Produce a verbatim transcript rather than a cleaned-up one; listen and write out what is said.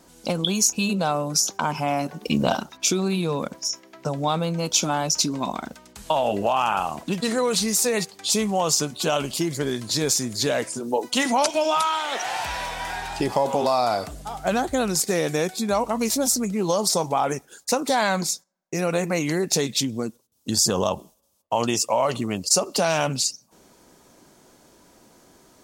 At least he knows I had enough. Truly yours, the woman that tries too hard. Oh, wow. Did you hear what she said? She wants y'all to keep it in Jesse Jackson mode. Keep hope alive! Keep hope alive. And I can understand that, you know. I mean, especially when you love somebody, sometimes, you know, they may irritate you, but you still love them. On this argument, sometimes